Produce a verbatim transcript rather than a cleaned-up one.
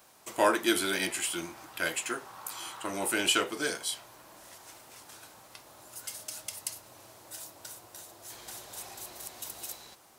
apart. It gives it an interesting texture. So I'm going to finish up with this.